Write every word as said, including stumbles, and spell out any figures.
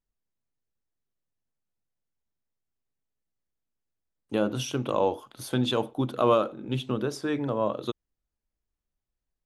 Ja, das stimmt auch. Das finde ich auch gut, aber nicht nur deswegen, aber also